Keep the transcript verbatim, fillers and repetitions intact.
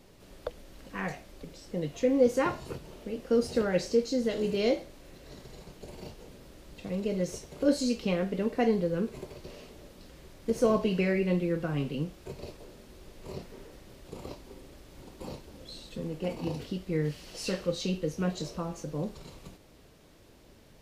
All right, we're just going to trim this up right close to our stitches that we did. Try and get as close as you can, but don't cut into them. This will all be buried under your binding. Just trying to get you to keep your circle shape as much as possible.